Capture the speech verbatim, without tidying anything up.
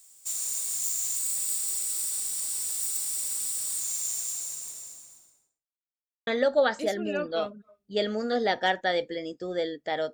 El loco va hacia Es el un mundo loco. y el mundo es la carta de plenitud del tarot.